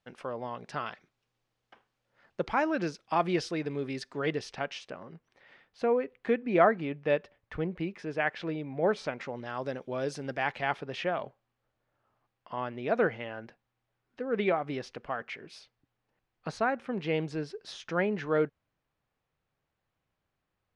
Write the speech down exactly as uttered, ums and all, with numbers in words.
for a long time. The pilot is obviously the movie's greatest touchstone, so it could be argued that Twin Peaks is actually more central now than it was in the back half of the show. On the other hand, there are the obvious departures. Aside from James's strange road